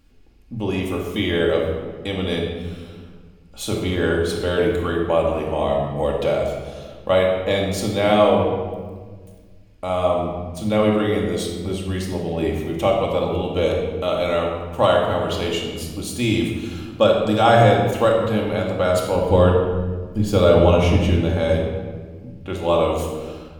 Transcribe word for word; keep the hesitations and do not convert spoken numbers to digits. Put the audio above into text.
belief or fear of imminent severe severity, great bodily harm or death, right? And so now, um, so now we bring in this this reasonable belief. We've talked about that a little bit uh, in our prior conversations with Steve, but the guy had threatened him at the basketball court. He said, "I want to shoot you in the head." There's a lot of